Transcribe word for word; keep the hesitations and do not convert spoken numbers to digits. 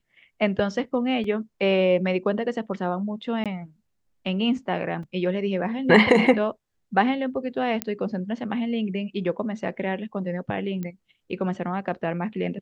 Entonces con ellos eh, me di cuenta que se esforzaban mucho en, en Instagram y yo les dije, bájenle un poquito, bájenle un poquito a esto y concéntrense más en LinkedIn y yo comencé a crearles contenido para LinkedIn y comenzaron a captar más clientes